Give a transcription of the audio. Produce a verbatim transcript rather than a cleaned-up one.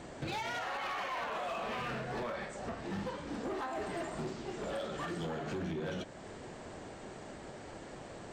Yeah! Boy. Uh, more enthusiastic.